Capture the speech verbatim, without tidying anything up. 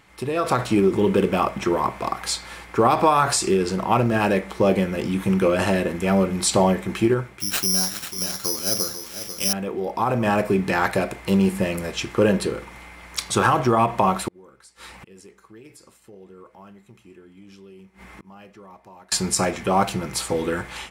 Today I'll talk to you a little bit about Dropbox. Dropbox is an automatic plugin that you can go ahead and download and install on your computer, P C, Mac, Mac or whatever, and it will automatically back up anything that you put into it. So how Dropbox works is it creates a folder on your computer, usually My Dropbox inside your Documents folder,